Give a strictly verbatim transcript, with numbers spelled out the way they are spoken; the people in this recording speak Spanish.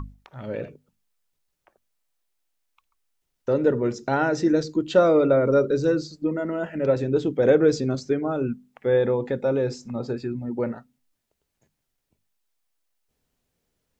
A ver. Thunderbolts. Ah, sí la he escuchado, la verdad. Esa es de una nueva generación de superhéroes, si no estoy mal. Pero ¿qué tal es? No sé si es muy buena.